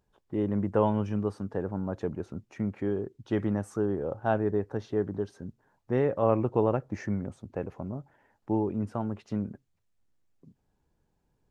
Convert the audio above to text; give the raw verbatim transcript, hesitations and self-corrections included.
Diyelim bir dağın ucundasın, telefonunu açabiliyorsun. Çünkü cebine sığıyor. Her yere taşıyabilirsin. Ve ağırlık olarak düşünmüyorsun telefonu. Bu insanlık için